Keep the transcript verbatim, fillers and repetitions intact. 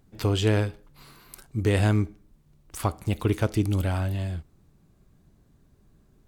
To, že během fakt několika týdnů reálně